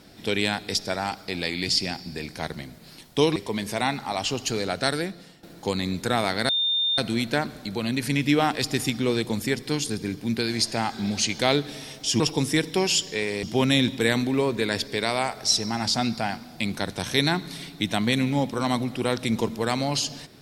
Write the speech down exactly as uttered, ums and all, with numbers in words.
Victoria estará en la Iglesia del Carmen. Todos comenzarán a las ocho de la tarde con entrada gratuita y, bueno, en definitiva, este ciclo de conciertos desde el punto de vista musical, los conciertos eh, pone el preámbulo de la esperada Semana Santa en Cartagena y también un nuevo programa cultural que incorporamos